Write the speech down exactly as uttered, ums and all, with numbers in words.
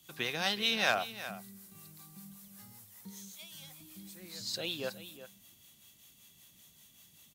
A big idea. See ya. See ya. See ya.